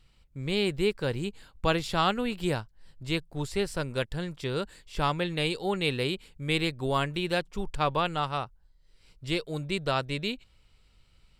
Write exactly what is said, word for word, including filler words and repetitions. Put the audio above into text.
में एह्दे करी परेशान होई गेआ जे कुसै संगठन च शामल नेईं होने लेई मेरे गुआंढी दा झूठा ब्हान्ना हा जे उं'दी दादी दी